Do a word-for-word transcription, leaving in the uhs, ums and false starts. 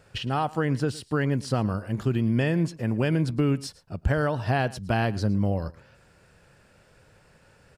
Offerings this spring and summer, including men's and women's boots, apparel, hats, bags, and more.